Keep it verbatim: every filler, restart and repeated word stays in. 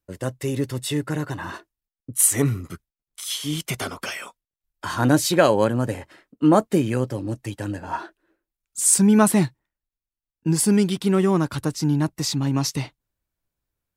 歌っている途中からかな。全部聞いてたのかよ。話が終わるまで待っていようと思っていたんだが。すみません。盗み聞きのような形になってしまいまして。